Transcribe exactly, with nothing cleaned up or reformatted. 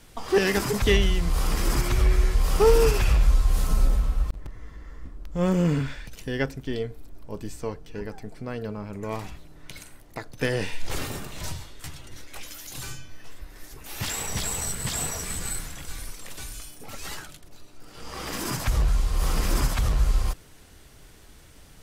Ok, 같은 게임. 개 같은 게임. 어디 있어? 개 같은 쿠나이년아, 일로 와. 딱대.